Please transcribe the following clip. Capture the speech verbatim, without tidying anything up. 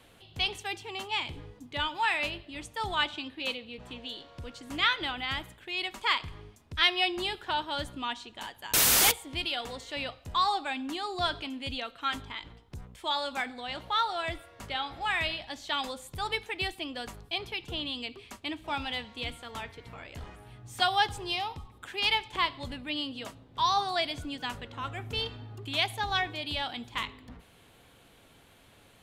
Thanks for tuning in. Don't worry, you're still watching Creative U T V, which is now known as Creative Tech. I'm your new co-host, Moshi Gaza. This video will show you all of our new look and video content. To all of our loyal followers, don't worry, Ashan will still be producing those entertaining and informative D S L R tutorials. So what's new? Creative Tech will be bringing you all the latest news on photography, D S L R video, and tech.